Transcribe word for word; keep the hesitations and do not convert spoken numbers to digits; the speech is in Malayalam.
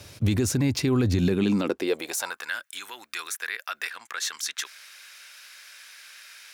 വികസനേച്ഛയുള്ള ജില്ലകളിൽ നടത്തിയ വികസനത്തിന് യുവ ഉദ്യോഗസ്ഥരെ അദ്ദേഹം പ്രശംസിച്ചു.